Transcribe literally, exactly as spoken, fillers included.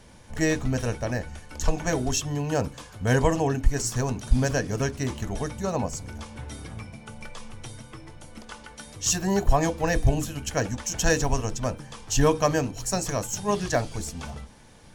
의 금메달을 따내 천구백오십육 년 멜버른 올림픽에서 세운 금메달 여덟 개의 기록을 뛰어넘었습니다. 시드니 광역권의 봉쇄 조치가 육 주차에 접어들었지만 지역 감염 확산세가 수그러들지 않고 있습니다.